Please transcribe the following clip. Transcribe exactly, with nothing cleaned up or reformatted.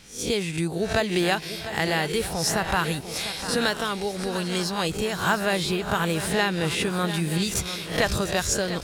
Siège du groupe Alvéa à la Défense à Paris. Ce matin à Bourbourg, une maison a été ravagée par les flammes chemin du Vlite. Quatre personnes